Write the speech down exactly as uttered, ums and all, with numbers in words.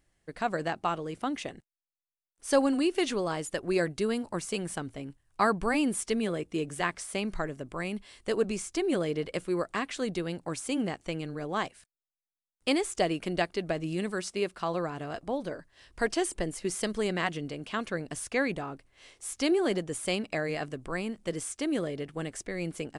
recover that bodily function. So when we visualize that we are doing or seeing something, our brains stimulate the exact same part of the brain that would be stimulated if we were actually doing or seeing that thing in real life. In a study conducted by the University of Colorado at Boulder, participants who simply imagined encountering a scary dog stimulated the same area of the brain that is stimulated when experiencing a